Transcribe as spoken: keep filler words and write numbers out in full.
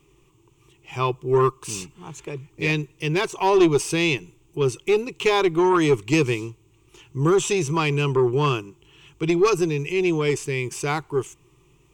help works. Mm, that's good. And and that's all he was saying, was in the category of giving, mercy's my number one. But he wasn't in any way saying sacrifice.